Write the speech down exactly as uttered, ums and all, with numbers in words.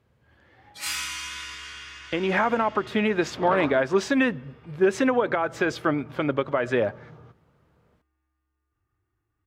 And you have an opportunity this morning, guys. Listen to, listen to what God says from, from the book of Isaiah.